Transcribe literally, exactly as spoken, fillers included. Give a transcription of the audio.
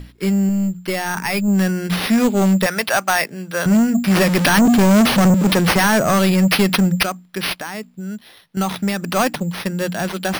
in der eigenen Führung der Mitarbeitenden dieser Gedanke von potenzialorientiertem Job gestalten noch mehr Bedeutung findet. Also dass